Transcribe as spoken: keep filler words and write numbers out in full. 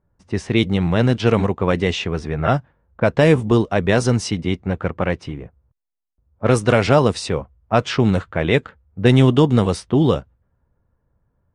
средним менеджером руководящего звена, Катаев был обязан сидеть на корпоративе. Раздражало все, от шумных коллег до неудобного стула,